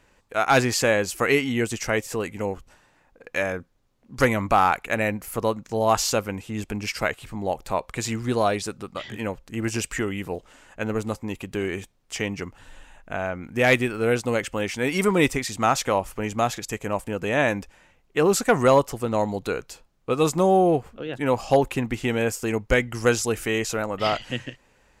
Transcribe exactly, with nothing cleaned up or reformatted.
as he says, for eight years he tried to, like, you know, uh, bring him back, and then for the, the last seven he's been just trying to keep him locked up because he realised that, that, you know, he was just pure evil and there was nothing he could do to change him. Um, the idea that there is no explanation, and even when he takes his mask off, when his mask gets taken off near the end, he looks like a relatively normal dude. But there's no, oh, yeah. you know, hulking behemoth, you know, big grisly face or anything like that.